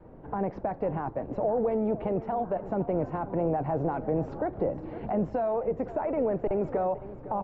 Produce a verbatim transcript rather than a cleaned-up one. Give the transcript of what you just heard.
unexpected happens, or when you can tell that something is happening that has not been scripted. And so it's exciting when things go off